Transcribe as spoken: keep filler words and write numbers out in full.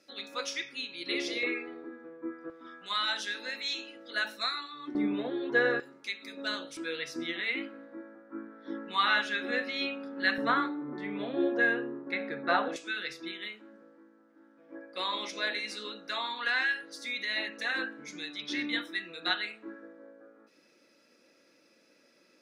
Pour une fois que je suis privilégié, moi je veux vivre la fin du monde, quelque part où je peux respirer. Moi je veux vivre la fin du monde, quelque part où je peux respirer. Quand je vois les autres dans leur studette, je me dis que j'ai bien fait de me barrer.